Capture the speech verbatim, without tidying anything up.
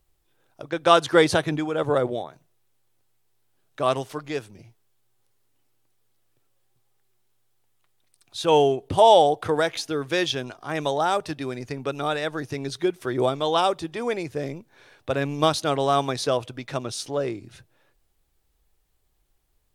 I've got God's grace. I can do whatever I want. God will forgive me. So Paul corrects their vision. I am allowed to do anything, but not everything is good for you. I'm allowed to do anything, but I must not allow myself to become a slave